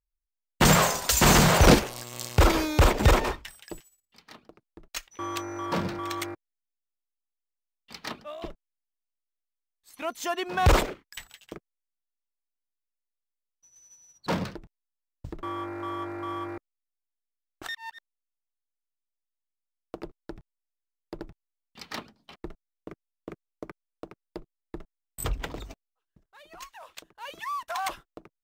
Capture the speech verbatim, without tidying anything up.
Strozzo di me!